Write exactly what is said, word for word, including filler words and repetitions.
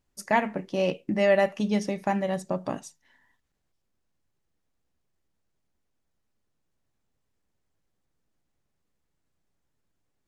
buscar porque de verdad que yo soy fan de las papas.